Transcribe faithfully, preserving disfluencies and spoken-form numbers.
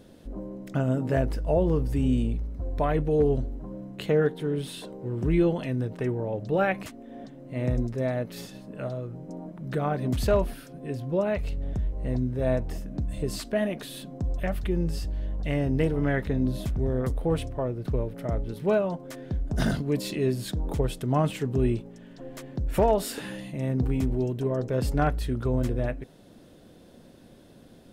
uh, that all of the Bible characters were real and that they were all black, and that uh, God himself is black, and that Hispanics, Africans, and Native Americans were of course part of the twelve tribes as well, which is of course demonstrably false, and we will do our best not to go into that.